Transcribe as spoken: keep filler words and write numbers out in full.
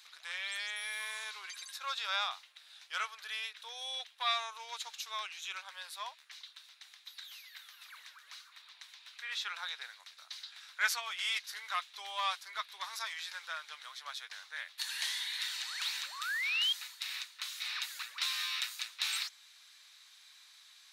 그대로 이렇게 틀어져야 여러분들이 똑바로 척추각을 유지를 하면서 피니쉬를 하게 되는 겁니다. 그래서 이 등 각도와 등 각도가 항상 유지된다는 점 명심하셔야 되는데,